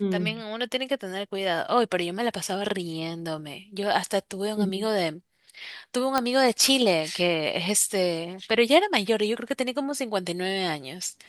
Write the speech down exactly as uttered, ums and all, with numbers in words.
También Mm, uno tiene que tener cuidado. Oh, pero yo me la pasaba riéndome. Yo hasta tuve un amigo mm, de, tuve un amigo de Chile que es este, pero ya era mayor, yo creo que tenía como cincuenta y nueve años.